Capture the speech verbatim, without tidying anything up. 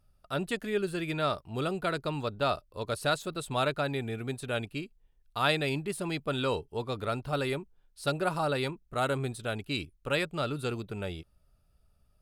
అంత్యక్రియలు జరిగిన ములంకడకం వద్ద ఒక శాశ్వత స్మారకాన్ని నిర్మించడానికి, ఆయన ఇంటి సమీపంలో ఒక గ్రంథాలయం, సంగ్రహాలయం ప్రారంభించడానికి ప్రయత్నాలు జరుగుతున్నాయి.